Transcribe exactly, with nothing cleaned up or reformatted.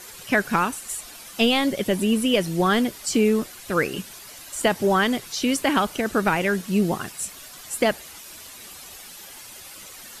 care costs, and it's as easy as one, two, three. Step one, choose the healthcare provider you want. Step